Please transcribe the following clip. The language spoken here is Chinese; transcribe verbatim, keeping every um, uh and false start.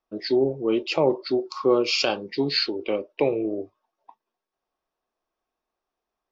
闪蛛为跳蛛科闪蛛属的动物。